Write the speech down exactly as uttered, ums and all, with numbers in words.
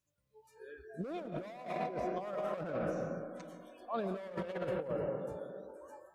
New dog is our friends. I don't even know what name it for.